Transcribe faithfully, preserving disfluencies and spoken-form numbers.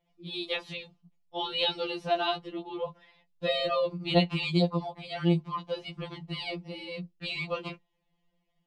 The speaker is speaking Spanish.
y ya estoy odiándoles a la, te lo juro. Pero mira que ella como que ya no le importa, simplemente eh, pide cualquier